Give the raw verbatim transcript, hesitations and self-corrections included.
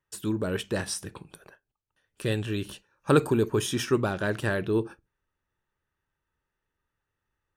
دور براش دست تکون دادن. کندریک حالا کوله پشتیش رو بغل کرد و